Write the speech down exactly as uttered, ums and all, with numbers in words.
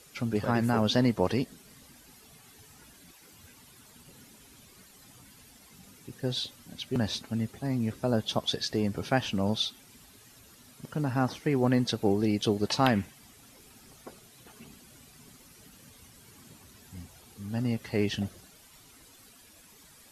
From behind now as anybody. Because, let's be honest, when you're playing your fellow top sixteen professionals, you're going to have three one interval leads all the time. On many occasions.